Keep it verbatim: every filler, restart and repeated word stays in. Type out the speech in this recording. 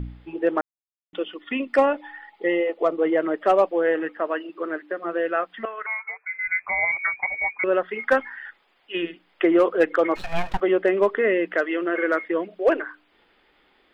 de mantenimiento de su finca. Eh, cuando ella no estaba, pues él estaba allí con el tema de las flores, de la finca, y que yo, el conocimiento que yo tengo que, que había una relación buena.